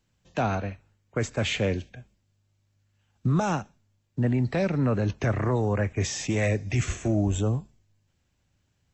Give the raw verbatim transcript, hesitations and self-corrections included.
questa scelta. Ma nell'interno del terrore che si è diffuso,